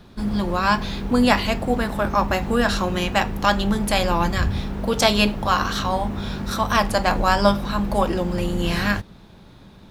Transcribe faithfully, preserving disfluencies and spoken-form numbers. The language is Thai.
หรือว่ามึงอยากให้กูเป็นคนออกไปพูดกับเขาไหมแบบตอนนี้มึงใจร้อนอ่ะกูใจเย็นกว่าเขาเขาอาจจะแบบว่าลดความโกรธลงอะไรเงี้ย